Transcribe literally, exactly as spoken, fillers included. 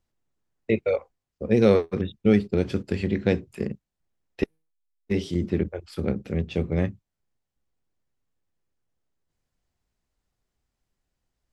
笑顔、笑顔で白い人がちょっと振り返って手引いてる感じとかだったらめっちゃよくない？